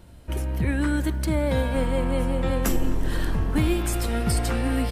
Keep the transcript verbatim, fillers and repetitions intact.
Through the day, weeks turns to